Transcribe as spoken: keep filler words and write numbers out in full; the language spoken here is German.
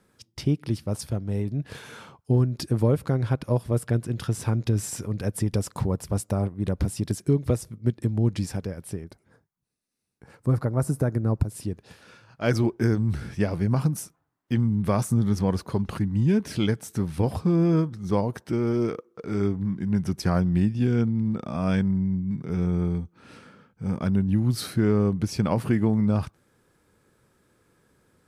täglich was vermelden. Und Wolfgang hat auch was ganz Interessantes und erzählt das kurz, was da wieder passiert ist. Irgendwas mit Emojis hat er erzählt. Wolfgang, was ist da genau passiert? Also, ähm, ja, wir machen es im wahrsten Sinne des Wortes komprimiert. Letzte Woche sorgte ähm, in den sozialen Medien ein, äh, eine News für ein bisschen Aufregung nach